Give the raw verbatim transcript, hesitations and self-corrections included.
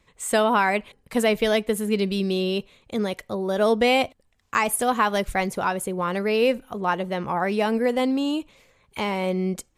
so hard because I feel like this is going to be me in like a little bit. I still have like friends who obviously want to rave. A lot of them are younger than me. And